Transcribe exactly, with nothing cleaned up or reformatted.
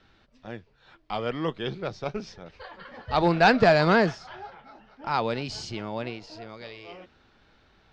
Ay, a ver lo que es la salsa. Abundante, además. Ah, buenísimo, buenísimo, qué bien.